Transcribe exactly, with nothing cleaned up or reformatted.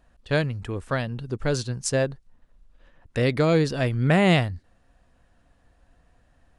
Turning to a friend, the president said, "There goes a man!"